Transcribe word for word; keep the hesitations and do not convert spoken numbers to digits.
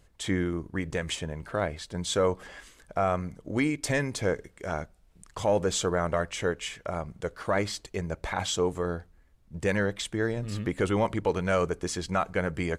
to redemption in Christ. And so um, we tend to uh, call this around our church um, the Christ in the Passover dinner experience, mm-hmm. because we want people to know that this is not going to be a